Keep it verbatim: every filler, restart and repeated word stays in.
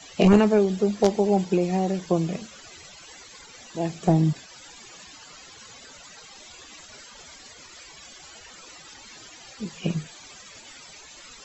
Es una pregunta un poco compleja de responder. Bastante. Okay.